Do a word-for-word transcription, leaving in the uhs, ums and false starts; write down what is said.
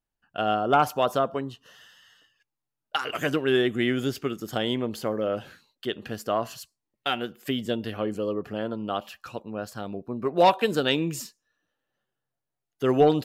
Uh, last WhatsApp one. Ah, look, I don't really agree with this, but at the time, I'm sort of getting pissed off. And it feeds into how Villa were playing and not cutting West Ham open. But Watkins and Ings, they're one